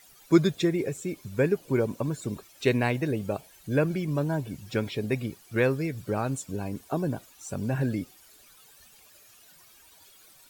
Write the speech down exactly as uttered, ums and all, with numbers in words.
ꯄꯨꯗꯨꯆꯦꯔꯤ ꯑꯁꯤ ꯚꯦꯂꯨꯞꯄꯨꯔꯝ ꯑꯃꯁꯨꯡ ꯆꯦꯟꯅꯥꯏꯗ ꯂꯩꯕ ꯂꯝꯕꯤ ꯃꯉꯥꯒꯤ ꯖꯪꯁꯟꯗꯒꯤ ꯔꯦꯜꯋꯦ ꯕ꯭ꯔꯥꯟꯆ ꯂꯥꯏꯟ ꯑꯃꯅ ꯁꯝꯅꯍꯜꯂꯤ꯫